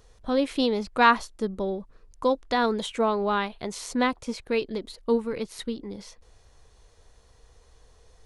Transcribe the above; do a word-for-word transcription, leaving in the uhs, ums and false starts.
Polyphemus grasped the bowl, gulped down the strong wine, and smacked his great lips over its sweetness.